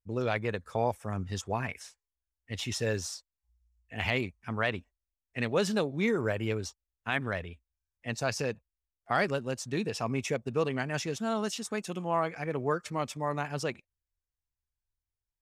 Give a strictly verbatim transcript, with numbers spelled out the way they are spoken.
blue, I get a call from his wife and she says, hey, I'm ready. And it wasn't a we're ready. It was, I'm ready. And so I said, all right, let, let's do this. I'll meet you up at the building right now. She goes, no, let's just wait till tomorrow. I, I got to work tomorrow, tomorrow night. I was like,